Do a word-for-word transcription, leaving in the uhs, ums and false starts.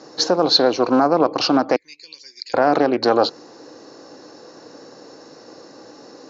resta de la seva jornada, la persona tècnica la dedicarà a realitzar les